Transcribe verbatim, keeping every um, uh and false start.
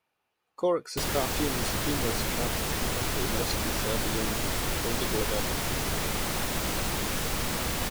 Corax's cartoons and humorous accounts of the country mostly serve a young, political agenda.